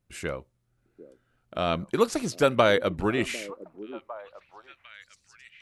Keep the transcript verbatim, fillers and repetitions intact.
show. Um, it looks like it's done by a British